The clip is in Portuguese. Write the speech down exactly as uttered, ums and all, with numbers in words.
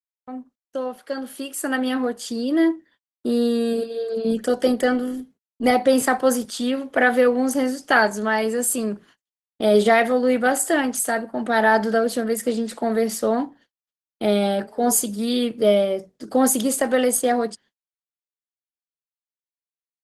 Tô ficando fixa na minha rotina e tô tentando, né, pensar positivo para ver alguns resultados, mas assim, é, já evolui bastante, sabe? Comparado da última vez que a gente conversou, é, consegui, é, consegui estabelecer a rotina.